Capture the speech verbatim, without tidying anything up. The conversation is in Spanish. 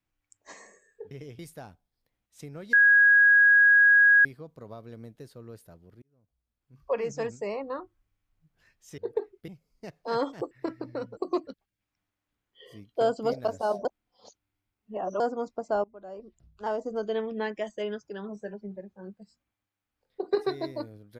Pista. Si no llega hijo, probablemente solo está aburrido. Por eso el C, ¿no? Sí. Ah. Sí, todos hemos pasado por, ya, todos hemos pasado por ahí. A veces no tenemos nada que hacer y nos queremos hacer los interesantes. Sí,